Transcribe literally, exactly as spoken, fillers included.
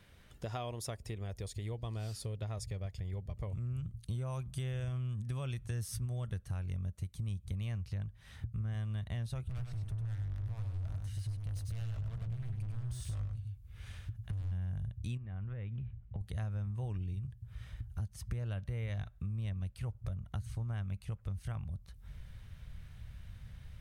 Det här har de sagt till mig att jag ska jobba med, så det här ska jag verkligen jobba på. Mm, jag, det var lite små detaljer med tekniken egentligen. Men en sak jag var att försöka spela både med omslag innan vägg och även volleyn. Att spela det mer med kroppen. Att få med med kroppen framåt.